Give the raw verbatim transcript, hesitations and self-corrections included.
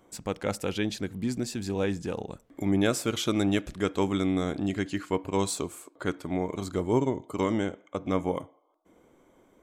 подкаста о женщинах в бизнесе взяла и сделала. У меня совершенно не подготовлено никаких вопросов к этому разговору, кроме одного.